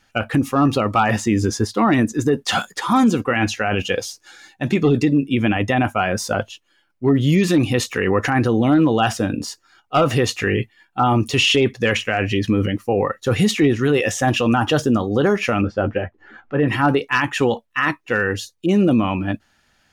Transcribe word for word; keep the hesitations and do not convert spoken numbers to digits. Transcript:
uh, confirms our biases as historians, is that t- tons of grand strategists and people who didn't even identify as such were using history. We're trying to learn the lessons of history um, to shape their strategies moving forward. So history is really essential, not just in the literature on the subject, but in how the actual actors in the moment